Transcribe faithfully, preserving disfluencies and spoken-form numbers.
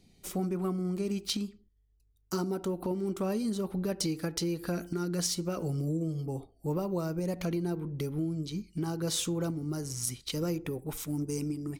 Fumbibwa mu ngeri ki? Amatooke omuntu ayinza okugateekateeka n'agasiba omuwumbo oba bw'abeera talina budde bungi n'agasuula mu mazzi kye bayita okufumba eminwe.